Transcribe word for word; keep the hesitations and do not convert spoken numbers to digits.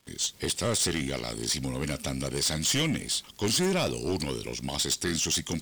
Esta sería la decimonovena tanda de sanciones, considerado uno de los más extensos y complejos